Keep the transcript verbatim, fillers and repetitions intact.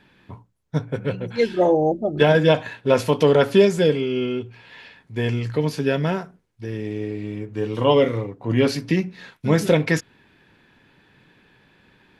Sí, sí es ropa, Ya, ¿no? ya, las fotografías del, del, ¿cómo se llama? De, del rover Curiosity Ujú. muestran que